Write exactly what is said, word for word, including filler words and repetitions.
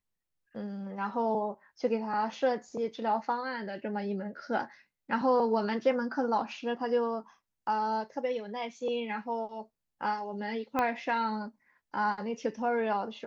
嗯，然后去给他设计治疗方案的这么一门课。然后我们这门课的老师他就呃特别有耐心，然后啊、呃我们一块儿上啊、那 tutorial 的时